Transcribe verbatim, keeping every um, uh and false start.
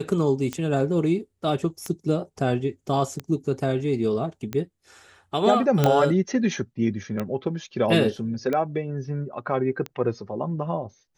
yakın olduğu için herhalde orayı daha çok sıkla tercih daha sıklıkla tercih ediyorlar gibi. Ya bir de Ama e, maliyeti düşük diye düşünüyorum. Otobüs evet, kiralıyorsun mesela, benzin, akaryakıt parası falan daha az.